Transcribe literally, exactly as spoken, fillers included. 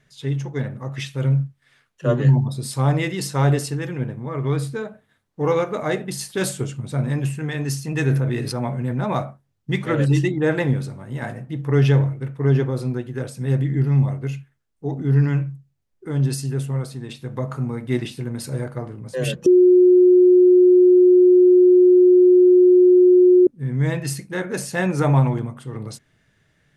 şeyi çok önemli. Akışların uygun Tabii. olması. Saniye değil salisilerin önemi var. Dolayısıyla oralarda ayrı bir stres söz konusu. Hani endüstri mühendisliğinde de tabii zaman önemli ama mikro düzeyde Evet. ilerlemiyor zaman. Yani bir proje vardır. Proje bazında gidersin veya bir ürün vardır. O ürünün öncesiyle sonrasıyla işte bakımı, geliştirilmesi, ayağa kaldırılması bir şey. Evet. E, Mühendisliklerde sen zamana uymak zorundasın.